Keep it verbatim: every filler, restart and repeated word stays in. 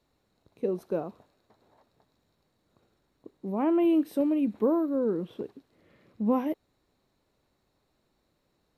Okay, let's go. Why am I eating so many burgers? Like, what?